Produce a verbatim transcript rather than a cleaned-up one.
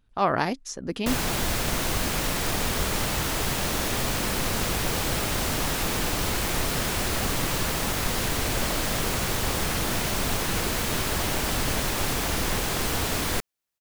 "All right," said the king.